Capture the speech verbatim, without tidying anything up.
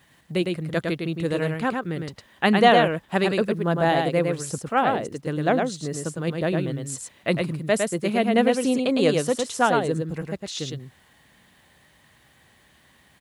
They conducted me to their encampment, and there, having opened my bag, they were surprised at the largeness of my diamonds, and confessed that they had never seen any of such size and perfection.